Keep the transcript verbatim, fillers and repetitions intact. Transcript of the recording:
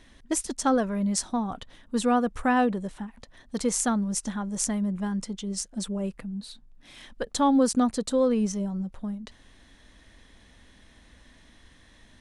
Mister Tulliver, in his heart, was rather proud of the fact that his son was to have the same advantages as Wakem's. But Tom was not at all easy on the point.